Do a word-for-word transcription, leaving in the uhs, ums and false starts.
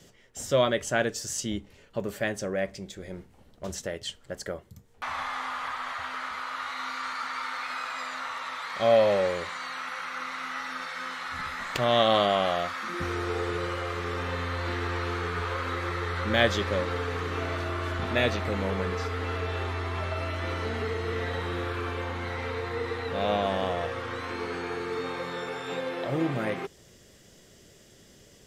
So I'm excited to see how the fans are reacting to him on stage. Let's go. Oh. Ah. Magical. Magical moment. Ah. Oh my